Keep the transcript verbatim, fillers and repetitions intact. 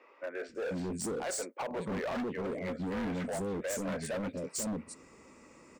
And is this. And is this. I've been publicly arguing against various forms of anti-Semitism.